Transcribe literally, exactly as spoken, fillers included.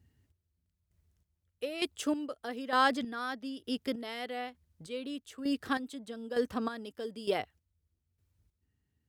एह् छुंब अहिराज नांऽ दी इक नैह्‌र ऐ जेह्‌ड़ी छुईखंच जंगल थमां निकलदी ऐ।